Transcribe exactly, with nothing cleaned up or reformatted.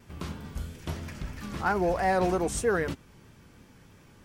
I will add a little cerium.